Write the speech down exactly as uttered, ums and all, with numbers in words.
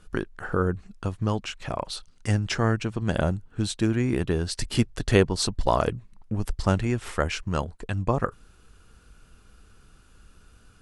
herd of milch cows in charge of a man whose duty it is to keep the table supplied with plenty of fresh milk and butter.